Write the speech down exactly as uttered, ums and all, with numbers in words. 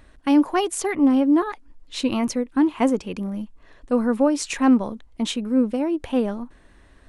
"I am quite certain I have not," she answered unhesitatingly, though her voice trembled and she grew very pale.